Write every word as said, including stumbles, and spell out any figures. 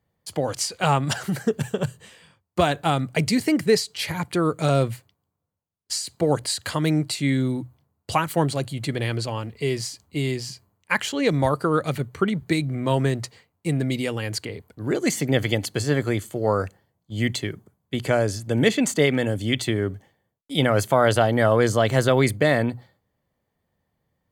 sports. Um, but um, I do think this chapter of sports coming to platforms like YouTube and Amazon is is actually a marker of a pretty big moment in the media landscape. Really significant specifically for YouTube, because the mission statement of YouTube, you know, as far as I know, is like, has always been